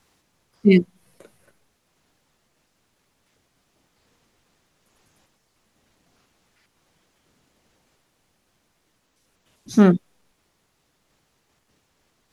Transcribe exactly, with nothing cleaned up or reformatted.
Sí. Mm.